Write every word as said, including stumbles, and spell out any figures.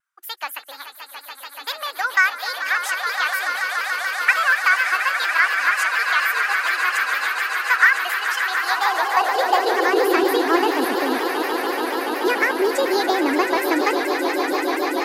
उससे कर सकते हैं। दिन में दो बार एक भाग शक्ति कैप्सूल। अगर आप ताप हर्बल के ब्रांड भाग शक्ति कैप्सूल को खरीदना चाहते हैं तो आप डिस्क्रिप्शन में दिए गए लिंक पर क्लिक करके हमारी साइट से ऑर्डर कर सकते हैं या आप नीचे दिए गए नंबर पर संपर्क कीजिए।